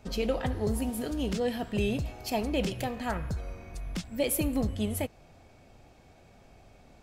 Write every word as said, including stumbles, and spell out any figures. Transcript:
chế độ ăn uống dinh dưỡng nghỉ ngơi hợp lý, tránh để bị căng thẳng. Vệ sinh vùng kín sạch